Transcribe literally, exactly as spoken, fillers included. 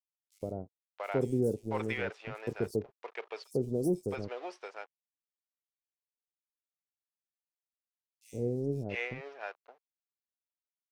para, para por diversión, por diversión porque, pues, porque pues, pues me gusta, pues me gusta, exacto. Exacto. Exacto.